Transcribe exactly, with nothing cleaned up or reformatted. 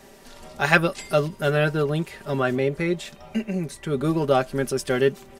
I have a, a, another link on my main page. It's to a Google Documents I started